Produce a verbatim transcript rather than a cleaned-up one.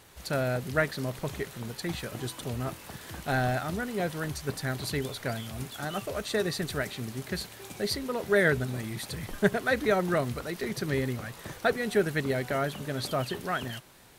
uh, the rags in my pocket from the t-shirt are just torn up. Uh, I'm running over into the town to see what's going on, and I thought I'd share this interaction with you because they seem a lot rarer than they used to. Maybe I'm wrong, but they do to me anyway. Hope you enjoy the video, guys. We're going to start it right now.